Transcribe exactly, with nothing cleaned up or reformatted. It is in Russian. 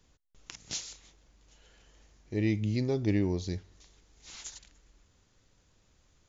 регина грезы